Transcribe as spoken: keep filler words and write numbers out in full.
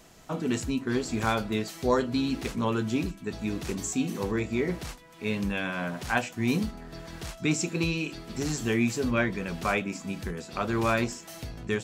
To the sneakers, you have this four D technology that you can see over here in uh, ash green. Basically, this is the reason why you're gonna buy these sneakers. Otherwise, there's